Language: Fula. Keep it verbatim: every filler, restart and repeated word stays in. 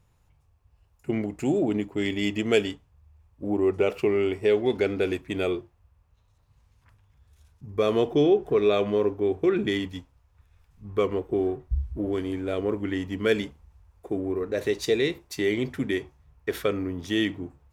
Tumbatu woni koye leydi Mali wuro dartol hewgo gandal e pinal. Bamako ko lamorgo hol leydi. Bamako woni lamorgo leydi Mali ko wuro ɗate cele teŋtude e fannu jeygu.